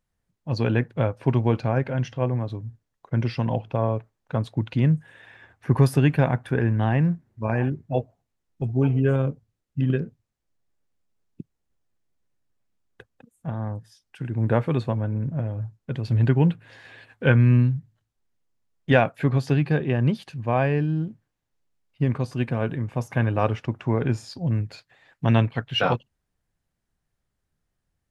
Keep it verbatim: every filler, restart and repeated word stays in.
Also Elekt äh, Photovoltaik-Einstrahlung, also könnte schon auch da ganz gut gehen. Für Costa Rica aktuell nein, weil auch, obwohl hier viele, ah, Entschuldigung dafür, das war mein äh, etwas im Hintergrund. Ähm, ja, für Costa Rica eher nicht, weil hier in Costa Rica halt eben fast keine Ladestruktur ist und man dann praktisch aus, Ja.